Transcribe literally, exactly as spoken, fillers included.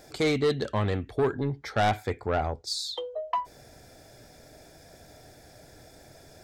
Located on important traffic routes.